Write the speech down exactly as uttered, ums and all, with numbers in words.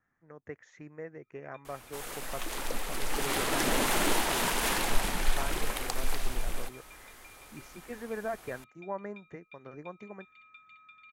no te exime de que ambas dos compartan y sí que es de verdad que antiguamente, cuando digo antiguamente,